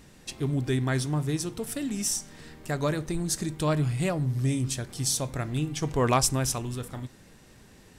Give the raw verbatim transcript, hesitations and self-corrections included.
Eu mudei mais uma vez, eu tô feliz que agora eu tenho um escritório realmente aqui só pra mim. Deixa eu pôr lá, senão essa luz vai ficar muito...